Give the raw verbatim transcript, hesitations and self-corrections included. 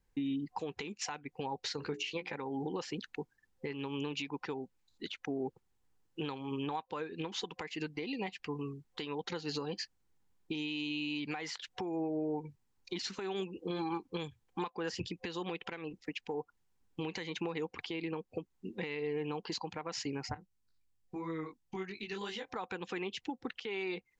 contente, sabe, com a opção que eu tinha, que era o Lula, assim, tipo, eu não, não digo que eu, tipo, não, não apoio, não sou do partido dele, né, tipo, tenho outras visões, e, mas, tipo, isso foi um, um, um, uma coisa, assim, que pesou muito pra mim, foi, tipo, muita gente morreu porque ele não, é, não quis comprar vacina, sabe, por, por ideologia própria, não foi nem, tipo, porque